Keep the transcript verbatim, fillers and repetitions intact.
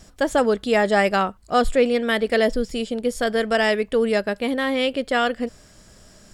तस्वुर किया जाएगा। ऑस्ट्रेलियन मेडिकल एसोसिएशन के सदर बराए विक्टोरिया का कहना है कि चार घंटे